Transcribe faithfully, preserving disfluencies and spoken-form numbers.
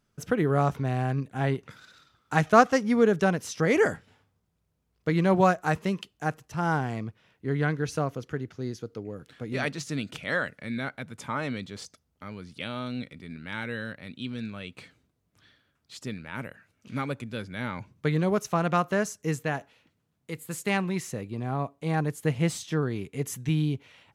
It's pretty rough, man. I I thought that you would have done it straighter. But you know what? I think at the time, your younger self was pretty pleased with the work. But yeah, know. I just didn't care. And that, at the time, it just, I was young. It didn't matter. And even like, just didn't matter. Not like it does now. But you know what's fun about this is that it's the Stan Lee sig, you know, and it's the history. It's the